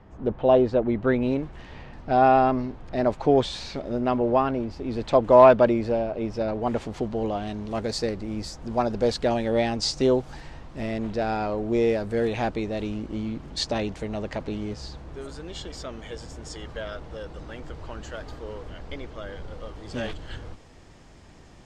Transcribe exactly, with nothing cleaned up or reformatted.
the players that we bring in. Um, and of course, the number one, he's, he's a top guy, but he's a, he's a wonderful footballer. And like I said, he's one of the best going around still. And uh, we're very happy that he, he stayed for another couple of years. There was initially some hesitancy about the, the length of contract for any player of his yeah. age.